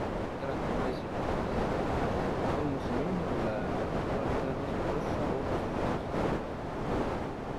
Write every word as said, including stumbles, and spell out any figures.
المسلمين ولا